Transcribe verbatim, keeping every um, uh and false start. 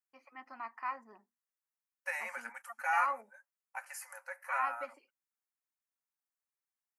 Aquecimento na casa? Tem, mas é muito caro, né? Aquecimento é caro. Ah, pensei...